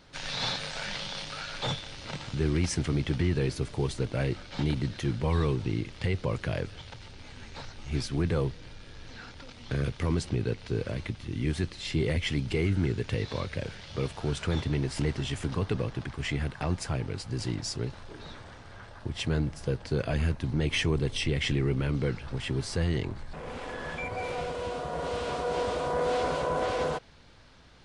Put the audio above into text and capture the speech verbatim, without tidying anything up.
The reason for me to be there is, of course, that I needed to borrow the tape archive. His widow uh, promised me that uh, I could use it. She actually gave me the tape archive, but of course twenty minutes later she forgot about it because she had Alzheimer's disease, right? Which meant that uh, I had to make sure that she actually remembered what she was saying.